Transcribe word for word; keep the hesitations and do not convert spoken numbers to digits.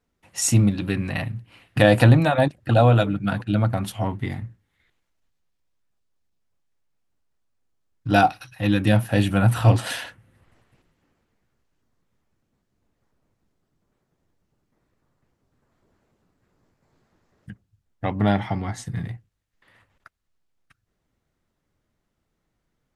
السيم اللي بيننا يعني. ك- كلمني عن عيلتك الأول قبل ما أكلمك عن صحابي يعني. لا، العيلة دي ما فيهاش بنات خالص. ربنا يرحمه ويحسن إليه.